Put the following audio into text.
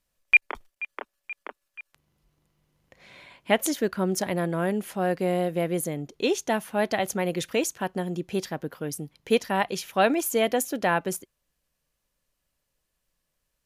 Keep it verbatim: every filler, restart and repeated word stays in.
Herzlich willkommen zu einer neuen Folge Wer wir sind. Ich darf heute als meine Gesprächspartnerin die Petra begrüßen. Petra, ich freue mich sehr, dass du da bist.